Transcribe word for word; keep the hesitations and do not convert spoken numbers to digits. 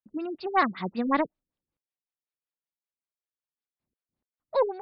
一日が始まる。おも